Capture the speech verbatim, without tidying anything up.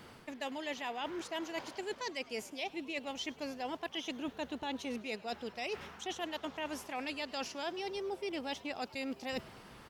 W domu leżałam, myślałam, że taki to wypadek jest, nie? Wybiegłam szybko z domu, patrzę się, grupka tu pancie zbiegła tutaj, przeszłam na tą prawą stronę, ja doszłam i oni mówili właśnie o tym